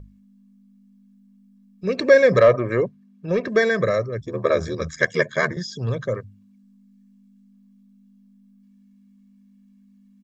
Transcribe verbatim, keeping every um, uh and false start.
Muito bem lembrado, viu? Muito bem lembrado. Aqui no Brasil, né? Diz que aquilo é caríssimo, né, cara?